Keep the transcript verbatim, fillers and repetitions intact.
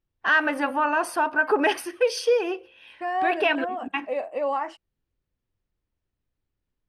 Ah, mas eu vou lá só para comer sushi. Por Cara, quê? não, eu, eu acho